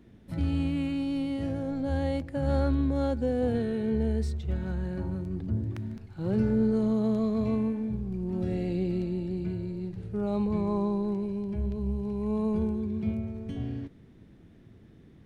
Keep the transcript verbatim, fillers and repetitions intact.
Feel like a motherless child, a long way from home.